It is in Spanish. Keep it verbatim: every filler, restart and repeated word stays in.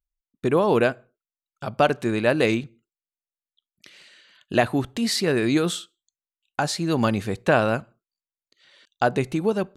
Pero ahora, aparte de la ley, la justicia de Dios ha sido manifestada, atestiguada